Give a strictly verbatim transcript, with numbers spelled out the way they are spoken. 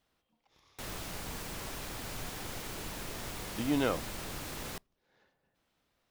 Do you know